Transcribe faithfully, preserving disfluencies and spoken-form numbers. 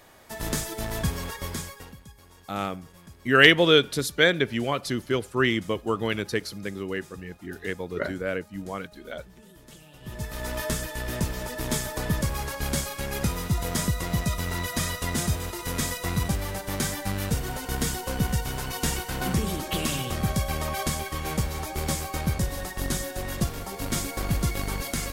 Um, you're able to, to spend if you want to, feel free, but we're going to take some things away from you if you're able to right. do that, if you want to do that.